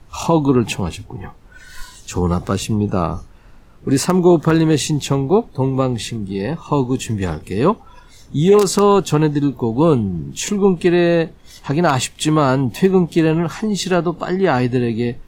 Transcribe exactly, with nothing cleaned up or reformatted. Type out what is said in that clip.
허그를 청하셨군요. 좋은 아빠십니다. 우리 삼구오팔님의 신청곡 동방신기의 허그 준비할게요. 이어서 전해드릴 곡은 출근길에 하긴 아쉽지만 퇴근길에는 한시라도 빨리 아이들에게